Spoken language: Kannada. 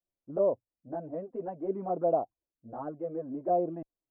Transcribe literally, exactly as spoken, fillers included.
ಲೋ, ನನ್ನ ಹೆಂಡತಿನ ಗೇಲಿ ಮಾಡಬೇಡ. ನಾಲ್ಗೆ ಮೇಲೆ ನಿಗಾ ಇರ್ಲಿ.